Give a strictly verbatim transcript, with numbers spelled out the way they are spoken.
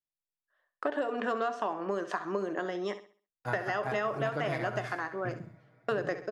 ก็เทอมเทอมละสองหมื่นสามหมื่นอะไรเงี้ย อ่าแต่แล้วอ่าแล้วแล้วแต่แล้วแต่คณะด้วย เออแต่